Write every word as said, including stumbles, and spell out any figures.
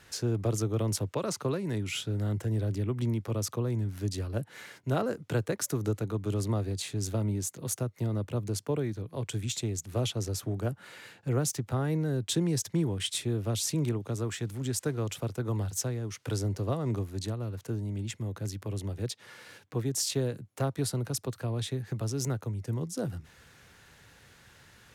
Bardzo gorąco. Po raz kolejny już na antenie Radia Lublin i po raz kolejny w wydziale. No ale pretekstów do tego, by rozmawiać z wami jest ostatnio naprawdę sporo i to oczywiście jest wasza zasługa. Rusty Pine, Czym jest miłość? Wasz singiel ukazał się dwudziestego czwartego marca. Ja już prezentowałem go w wydziale, ale wtedy nie mieliśmy okazji porozmawiać. Powiedzcie, ta piosenka spotkała się chyba ze znakomitym odzewem.